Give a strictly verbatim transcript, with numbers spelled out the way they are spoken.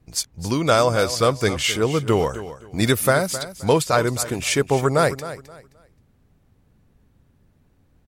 Blue Nile has something she'll adore. Need it fast? Most items can ship overnight.